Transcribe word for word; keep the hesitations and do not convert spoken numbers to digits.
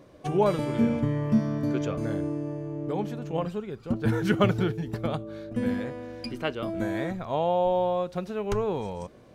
좋아하는 소리예요. 그렇죠. 네. 명엄 씨도 좋아하는 소리겠죠? 제가 좋아하는 소리니까. 네. 비슷하죠. 네. 어 전체적으로